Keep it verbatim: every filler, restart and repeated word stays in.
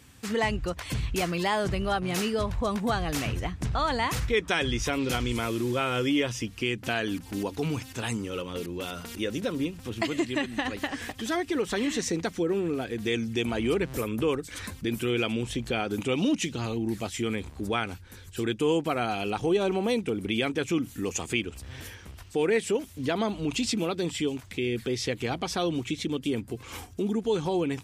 Blanco. Y a mi lado tengo a mi amigo Juan Juan Almeida. Hola. ¿Qué tal, Lisandra? Mi madrugada Díaz y qué tal Cuba. ¿Cómo extraño la madrugada? Y a ti también, por supuesto. Tú sabes que los años sesenta fueron de, de mayor esplendor dentro de la música, dentro de muchas agrupaciones cubanas, sobre todo para la joya del momento, el brillante azul, Los Zafiros. Por eso llama muchísimo la atención que, pese a que ha pasado muchísimo tiempo, un grupo de jóvenes